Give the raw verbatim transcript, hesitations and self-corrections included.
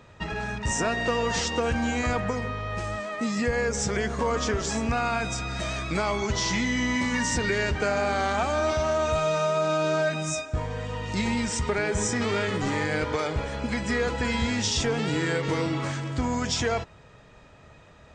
За то, что не был, если хочешь знать, научись летать. И спросила небо, где ты еще не был, туча